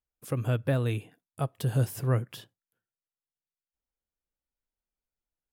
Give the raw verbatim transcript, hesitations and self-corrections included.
from her belly up to her throat.